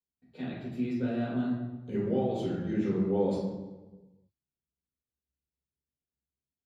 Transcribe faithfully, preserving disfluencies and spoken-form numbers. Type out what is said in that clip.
Kinda confused by that one. Yeah, walls are usually walls